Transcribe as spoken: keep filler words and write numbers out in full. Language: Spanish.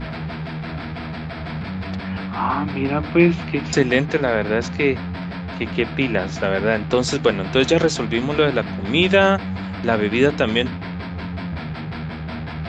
Ah, mira, pues qué excelente, la verdad es que, que qué pilas, la verdad. Entonces, bueno, entonces ya resolvimos lo de la comida, la bebida también.